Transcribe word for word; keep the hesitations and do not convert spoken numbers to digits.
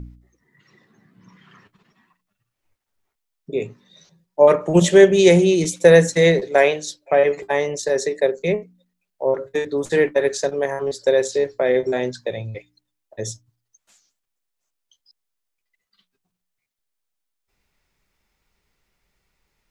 ये और पूंछ में भी यही इस तरह से लाइंस, फाइव लाइंस ऐसे करके, और फिर दूसरे डायरेक्शन में हम इस तरह से फाइव लाइंस करेंगे ऐसे।